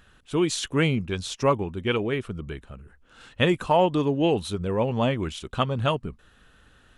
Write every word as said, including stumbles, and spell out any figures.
So he screamed and struggled to get away from the big hunter, and he called to the wolves in their own language to come and help him.